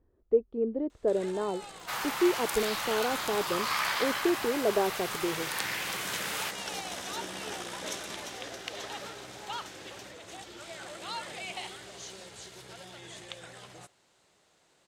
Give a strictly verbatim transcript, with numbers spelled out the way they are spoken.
ਤੇ ਕੇਂਦਰਿਤ ਕਰਨ ਨਾਲ ਤੁਸੀਂ ਆਪਣਾ ਸਾਰਾ ਸਾਧਨ ਉਸੇ ਤੇ ਲਗਾ ਸਕਦੇ ਹੋ।